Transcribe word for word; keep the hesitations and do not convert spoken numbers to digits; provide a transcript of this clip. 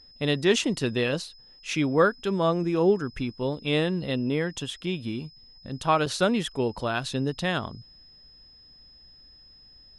In addition to this, she worked among the older people in and near Tuskegee and taught a Sunday school class in the town.